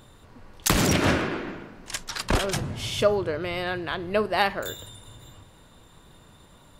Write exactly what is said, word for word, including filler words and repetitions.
That was in the shoulder, man. I know that hurt.